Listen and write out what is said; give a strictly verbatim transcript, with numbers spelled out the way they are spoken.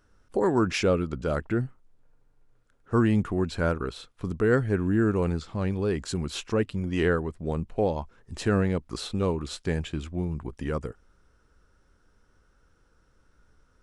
"Forward!" shouted the doctor, hurrying towards Hatteras, for the bear had reared on his hind legs and was striking the air with one paw and tearing up the snow to stanch his wound with the other.